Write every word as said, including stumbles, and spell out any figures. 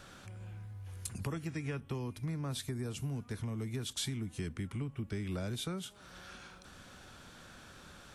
Πρόκειται για το τμήμα σχεδιασμού τεχνολογίας ξύλου και επίπλου του ΤΕΙ Λάρισσας,